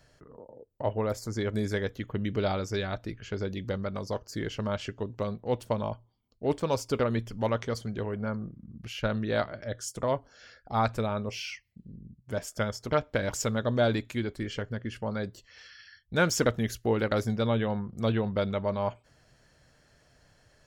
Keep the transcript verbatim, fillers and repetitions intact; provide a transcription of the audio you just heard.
ahol ezt azért nézegetjük, hogy miből áll ez a játék, és az egyikben benne az akció, és a másikban ott van a ott van az tör, amit valaki azt mondja, hogy nem semmi extra, általános western sztory, persze, meg a mellékküldetéseknek is van egy, nem szeretnék spoilerezni, de nagyon, nagyon benne van a